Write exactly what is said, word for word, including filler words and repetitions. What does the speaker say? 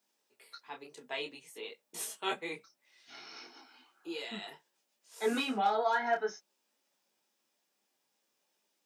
having to babysit. So, yeah. And meanwhile, I have a